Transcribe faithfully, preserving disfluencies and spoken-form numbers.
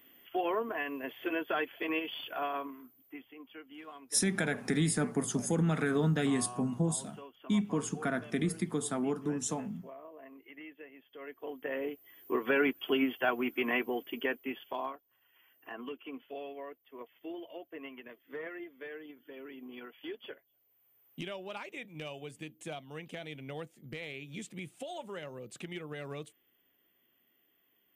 form, and as soon as I finish um, this interview, I'm Se caracteriza por su forma redonda y esponjosa y por su característico sabor dulzón. It is a historical day. We're very pleased that we've been able to get this far and looking forward to a full opening in a very, very, very near future. You know, what I didn't know was that uh, Marin County and the North Bay used to be full of railroads, commuter railroads.